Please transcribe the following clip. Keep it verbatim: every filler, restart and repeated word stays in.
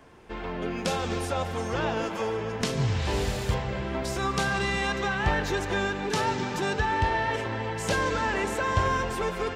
And I'm inside forever. So many adventures couldn't happen today. So many songs with